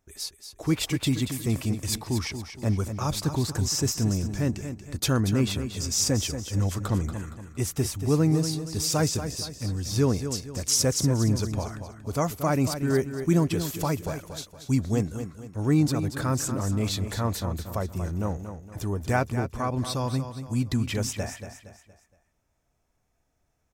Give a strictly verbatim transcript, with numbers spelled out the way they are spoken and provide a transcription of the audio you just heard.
Quick strategic thinking is crucial, and with obstacles consistently impending, determination is essential in overcoming them. It's this willingness, decisiveness, and resilience that sets Marines apart. With our fighting spirit, we don't just fight battles, we win them. Marines are the constant our nation counts on to fight the unknown, and through adaptable problem solving, we do just that.